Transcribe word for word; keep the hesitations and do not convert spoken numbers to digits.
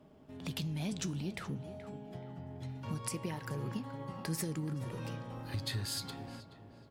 लेकिन मैं जूलियट हूँ। मुझसे प्यार करोगे तो जरूर मिलोगे। I just